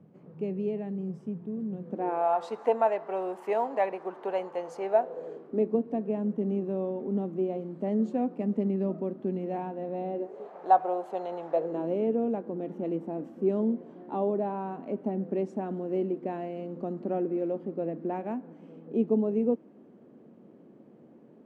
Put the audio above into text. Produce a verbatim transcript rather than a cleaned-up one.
que vieran in situ nuestro sistema de producción de agricultura intensiva. Me consta que han tenido unos días intensos, que han tenido oportunidad de ver la producción en invernadero, la comercialización, ahora esta empresa modélica en control biológico de plagas y, como digo,